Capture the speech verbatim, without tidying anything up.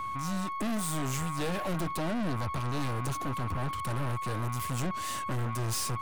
dit onze juillet en deux temps. On va parler d'art contemporain tout à l'heure avec la diffusion de cette